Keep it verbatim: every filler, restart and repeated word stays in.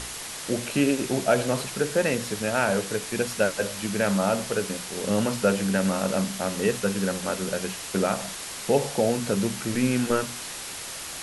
o que o- as nossas preferências, né? Ah, eu prefiro a cidade de Gramado, por exemplo. Eu amo a cidade de Gramado, a- amei a cidade de Gramado, às vezes que fui lá, por conta do clima,